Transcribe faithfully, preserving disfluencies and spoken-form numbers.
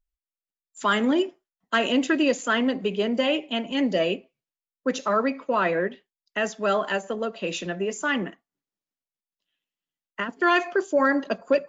Finally, I enter the assignment begin date and end date, which are required, as well as the location of the assignment. After I've performed a quick